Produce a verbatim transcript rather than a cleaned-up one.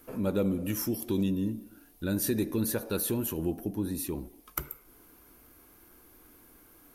Madame Dufour-Tonini, lancer des concertations sur vos propositions.